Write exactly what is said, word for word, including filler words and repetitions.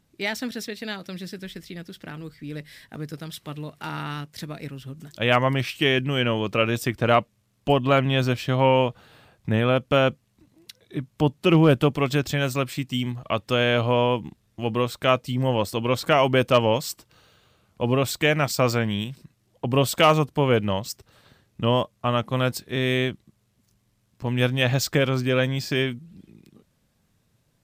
Já jsem přesvědčená o tom, že si to šetří na tu správnou chvíli, aby to tam spadlo a třeba i rozhodne. A já mám ještě jednu jinou tradici, která podle mě ze všeho nejlépe podtrhuje to, proč je Třinec lepší tým, a to je jeho obrovská týmovost, obrovská obětavost, obrovské nasazení, obrovská zodpovědnost, no a nakonec i poměrně hezké rozdělení si